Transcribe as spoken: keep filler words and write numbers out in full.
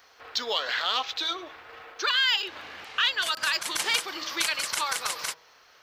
Do I have to? Drive! I know a guy who'll pay for these Regalis cargoes.